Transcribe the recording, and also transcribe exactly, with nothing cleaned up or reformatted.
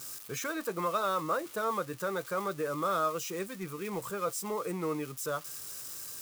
ושואלת הגמרא, מה הייתה מדתנא קמא דאמר שעבד עברי מוכר עצמו אינו נרצח?